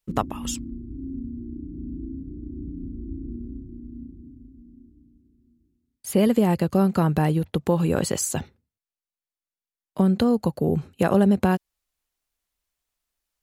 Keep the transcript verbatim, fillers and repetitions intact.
tapaus. Selviääkö Kankaanpään juttu pohjoisessa? On toukokuu ja olemme päät...